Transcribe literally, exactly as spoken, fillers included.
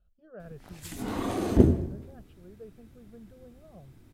Your attitude is that naturally they think we've been doing wrong.